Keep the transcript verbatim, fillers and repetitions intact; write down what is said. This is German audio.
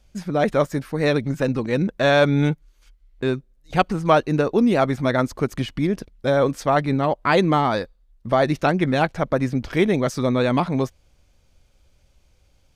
vielleicht aus den vorherigen Sendungen. Ähm, äh, ich habe das mal in der Uni, habe ich es mal ganz kurz gespielt. Äh, und zwar genau einmal, weil ich dann gemerkt habe, bei diesem Training, was du dann noch ja machen musst,